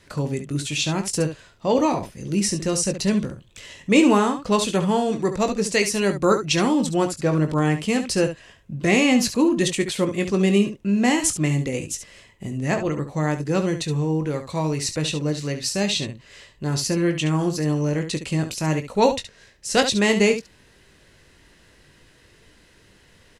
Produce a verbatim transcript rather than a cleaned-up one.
COVID booster shots to hold off, at least until September. Meanwhile, closer to home, Republican State Senator Burt Jones wants Governor Brian Kemp to ban school districts from implementing mask mandates. And that would require the governor to hold or call a special legislative session. Now, Senator Jones, in a letter to Kemp, cited, quote, such mandates